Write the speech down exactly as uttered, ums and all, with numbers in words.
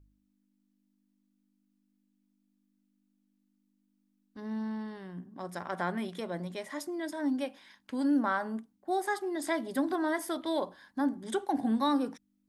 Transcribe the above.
음, 맞아. 아, 나는 이게 만약에 사십 년 사는 게 돈 많고 사십 년 살기 이 정도만 했어도 난 무조건 건강하게